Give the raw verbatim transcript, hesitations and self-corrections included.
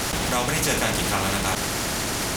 เราไม่ได้เจอกันกี่ครั้งแล้วนะครับ